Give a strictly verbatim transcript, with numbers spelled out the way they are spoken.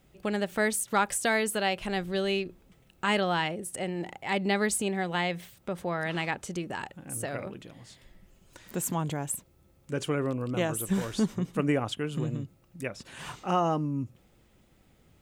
One of the first rock stars that I kind of really idolized, and I'd never seen her live before, and I got to do that. I'm so incredibly jealous. The swan dress. That's what everyone remembers, yes. Of course, from the Oscars. When mm-hmm. Yes. Um,